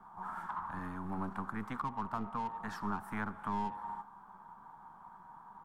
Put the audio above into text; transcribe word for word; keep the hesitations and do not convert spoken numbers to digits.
eh, un momento crítico, por tanto es un acierto